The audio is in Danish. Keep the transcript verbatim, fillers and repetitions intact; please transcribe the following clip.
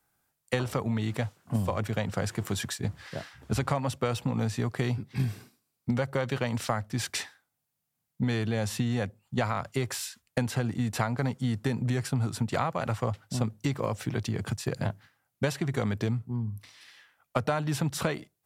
alfa og omega, mm. for at vi rent faktisk kan få succes. Ja. Og så kommer spørgsmålet og siger, okay, hvad gør vi rent faktisk med, lad os sige, at jeg har x antal i tankerne i den virksomhed, som de arbejder for, mm. som ikke opfylder de her kriterier. Ja. Hvad skal vi gøre med dem? Mm. Og der er ligesom tre